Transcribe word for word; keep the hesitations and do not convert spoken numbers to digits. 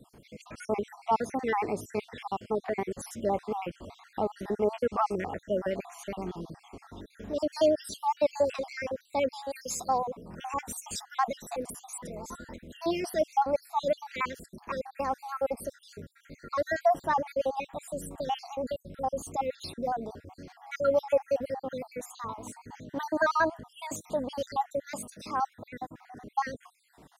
So also known as Pentecostal Friends Judgment as the major bummer of the British family. Me too started when I'm thirteen years old. I have six brothers and sisters. Here's my family fighting house on California City. I'm on the family at the sister and get close to each building. I live in the grandmother's house. My mom used to be a domestic helper.